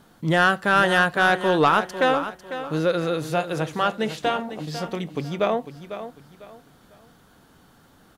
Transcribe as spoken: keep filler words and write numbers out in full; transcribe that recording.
nějaká, nějaká jako látka, za, za, zašmátneš tam, aby se na to líp podíval.